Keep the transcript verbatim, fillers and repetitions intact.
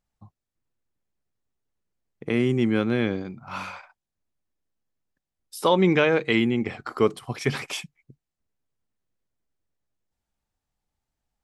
애인이면은 아, 썸인가요? 애인인가요? 그것 좀 확실하게.